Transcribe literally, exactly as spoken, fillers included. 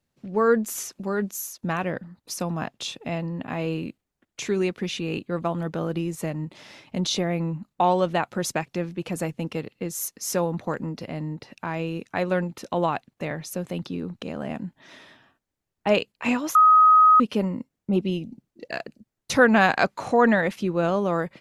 words, words matter so much. And I truly appreciate your vulnerabilities and, and sharing all of that perspective, because I think it is so important. And I, I learned a lot there. So thank you, Gaylan. I, I also, we can maybe uh, turn a, a corner, if you will, or